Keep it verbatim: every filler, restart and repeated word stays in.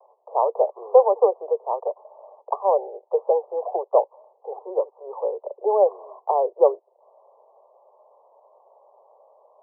调整，生活作息的调整，然后你的身心互动，你是有机会的，因为呃有。